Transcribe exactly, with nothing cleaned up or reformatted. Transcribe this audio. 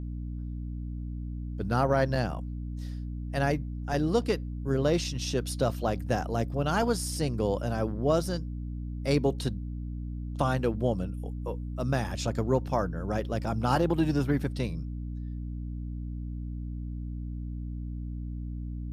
but not right now. And I, I look at relationship stuff like that. Like when I was single and I wasn't able to find a woman, a match, like a real partner, right? Like I'm not able to do the three fifteen.